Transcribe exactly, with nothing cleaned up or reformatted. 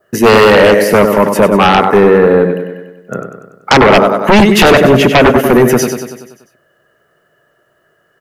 ex forze armate. Allora, qui c'è la principale differenza